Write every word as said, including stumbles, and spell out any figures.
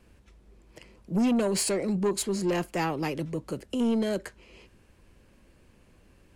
We know certain books was left out, like the book of Enoch.